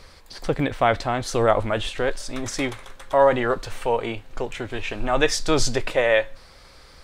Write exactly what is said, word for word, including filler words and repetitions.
Just click on it five times so we're out of magistrates. And you can see already you're up to forty cultural tradition. Now this does decay